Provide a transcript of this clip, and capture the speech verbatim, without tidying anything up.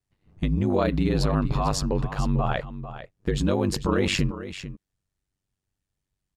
And new ideas are impossible to come by. There's no inspiration.